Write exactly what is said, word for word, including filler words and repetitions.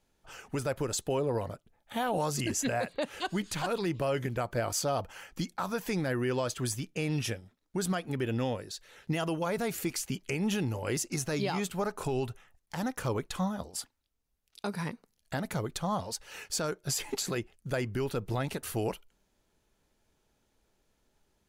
was they put a spoiler on it. How Aussie is that? We totally boganed up our sub. The other thing they realised was the engine was making a bit of noise. Now, the way they fixed the engine noise is they yep. used what are called anechoic tiles. Okay. Anechoic tiles. So, essentially, they built a blanket fort